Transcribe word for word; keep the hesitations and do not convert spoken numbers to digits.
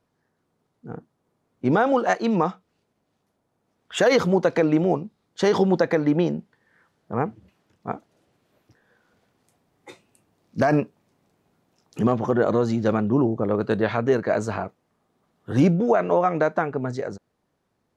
Imamul A'immah, Syaikh Mutakallimun, Syaikh Mutakallimin, dan Imam Fakhruddin Ar-Razi zaman dulu kalau kita dia hadir ke Azhar, ribuan orang datang ke Masjid Azhar.